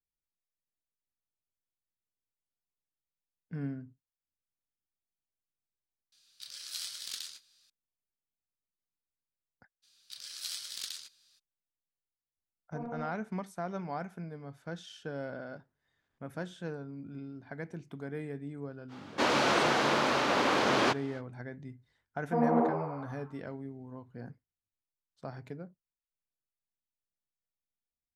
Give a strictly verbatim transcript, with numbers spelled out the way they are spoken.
إمم. أنا أنا عارف مرسى علم، وعارف إن ما فيهاش ما فيهاش الحاجات التجارية دي، ولا ال المنشآت اللي هي التجارية والحاجات دي. عارف إن هي مكان هادي أوي وراقي يعني، صح كده؟